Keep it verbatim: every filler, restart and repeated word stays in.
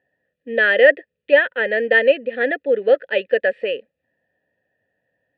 नारद त्या आनंदाने ध्यानपूर्वक ऐकत असे.